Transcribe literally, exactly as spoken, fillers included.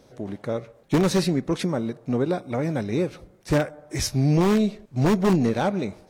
publicar. Yo no sé si mi próxima le- novela la vayan a leer. O sea, es muy, muy vulnerable.